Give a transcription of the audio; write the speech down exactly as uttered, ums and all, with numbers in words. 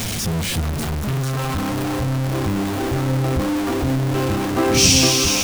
Shh.